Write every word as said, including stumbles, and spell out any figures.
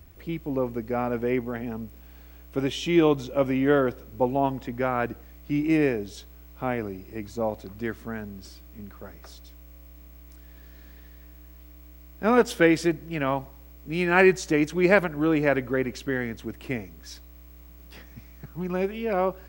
people of the God of Abraham. For the shields of the earth belong to God. He is highly exalted, dear friends in Christ. Now let's face it, you know, in the United States, we haven't really had a great experience with kings. I mean, you know,